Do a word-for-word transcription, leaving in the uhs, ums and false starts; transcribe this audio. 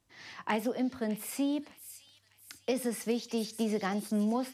Also im Prinzip ist es wichtig, diese ganzen Muster